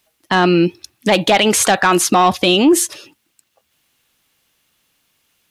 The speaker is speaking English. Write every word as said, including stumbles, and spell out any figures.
um, like getting stuck on small things.